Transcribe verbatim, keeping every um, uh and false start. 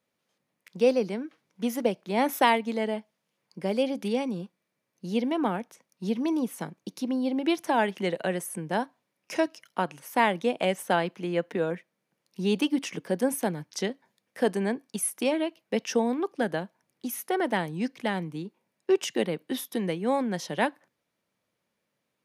Gelelim bizi bekleyen sergilere. Galeri Diani, yirmi Mart yirmi Nisan iki bin yirmi bir tarihleri arasında Kök adlı sergiye ev sahipliği yapıyor. Yedi güçlü kadın sanatçı, kadının isteyerek ve çoğunlukla da istemeden yüklendiği üç görev üstünde yoğunlaşarak